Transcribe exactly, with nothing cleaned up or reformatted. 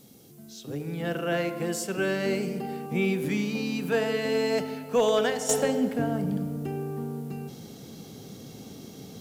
Soñarei che sarei e vive con este engaño